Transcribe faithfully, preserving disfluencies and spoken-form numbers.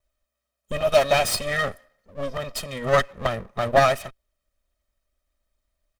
You know that last year we went to New York, my, my wife and